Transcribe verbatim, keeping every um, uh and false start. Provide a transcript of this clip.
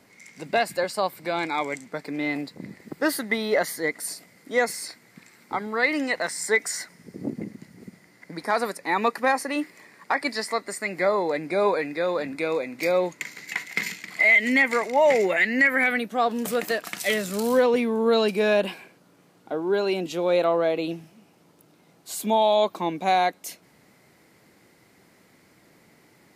The best airsoft gun I would recommend, this would be a six. Yes, I'm rating it a six because of its ammo capacity. I could just let this thing go and go and go and go and go and never, whoa, and never have any problems with it. It is really, really good. I really enjoy it already. Small, compact.